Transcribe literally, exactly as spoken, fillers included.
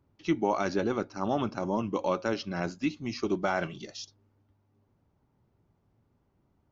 که با عجله و تمام توان به آتش نزدیک میشد و برمیگشت.